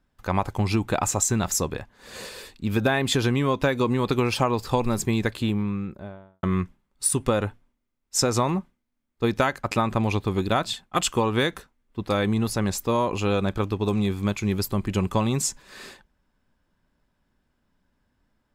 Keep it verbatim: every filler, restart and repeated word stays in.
Ma taką żyłkę asasyna w sobie. I wydaje mi się, że mimo tego, mimo tego, że Charlotte Hornets mieli taki um, super sezon, to i tak Atlanta może to wygrać. Aczkolwiek tutaj minusem jest to, że najprawdopodobniej w meczu nie wystąpi John Collins.